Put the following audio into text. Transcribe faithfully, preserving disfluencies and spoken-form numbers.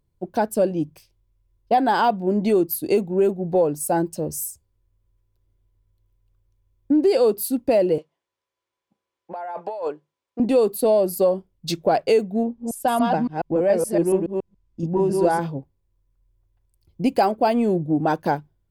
bụ Katọlik yana abụ ndị otu egwuregwu bọọlụ Santos. Ndị otu Pelé gbara bọọlụ, ndị otu ọzọ jikwa egwu samba were soro igbe ozu ahụ dịka nkwanye ùgwù maka